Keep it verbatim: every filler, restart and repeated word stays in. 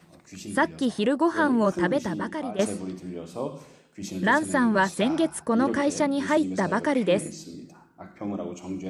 さっき昼ご飯を食べたばかりです。란さんは先月この会社に入ったばかりです。